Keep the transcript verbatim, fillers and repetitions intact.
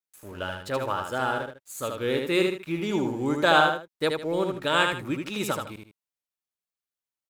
फुलांच्या व्हाजार सगळे तेर किडी हुळहुळटात तें पळोवन गांठ विटली सामकी.